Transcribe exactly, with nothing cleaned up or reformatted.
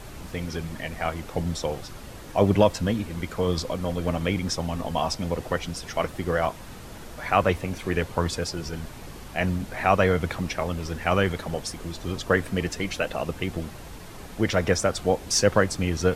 things and, and how he problem solves. I would love to meet him because I normally when I'm meeting someone, I'm asking a lot of questions to try to figure out how they think through their processes and, and how they overcome challenges and how they overcome obstacles, because it's great for me to teach that to other people, which I guess that's what separates me, is that